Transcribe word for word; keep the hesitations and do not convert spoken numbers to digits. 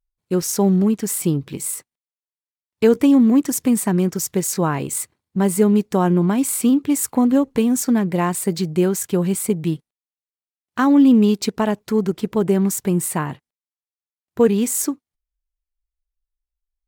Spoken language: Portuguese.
Eu sou muito simples. Eu tenho muitos pensamentos pessoais, mas eu me torno mais simples quando eu penso na graça de Deus que eu recebi. Há um limite para tudo que podemos pensar. Por isso,